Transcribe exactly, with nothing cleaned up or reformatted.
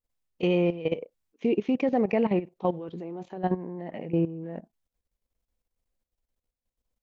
آه، في في كذا مجال هيتطور، زي مثلا ال-